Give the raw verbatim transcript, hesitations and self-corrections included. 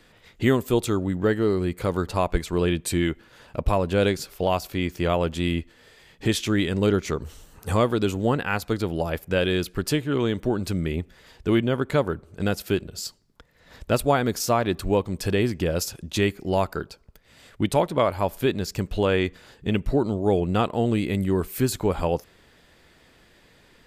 Here on Filter, we regularly cover topics related to apologetics, philosophy, theology, history, and literature. However, there's one aspect of life that is particularly important to me that we've never covered, and that's fitness. That's why I'm excited to welcome today's guest, Jake Lockert. We talked about how fitness can play an important role not only in your physical health,